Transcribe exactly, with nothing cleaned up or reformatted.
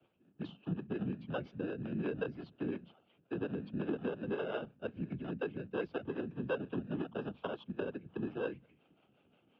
A vida de muita gente é sempre um pouco de coisa fácil, né?